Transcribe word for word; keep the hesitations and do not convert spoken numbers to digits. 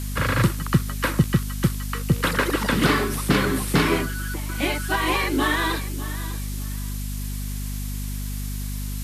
F M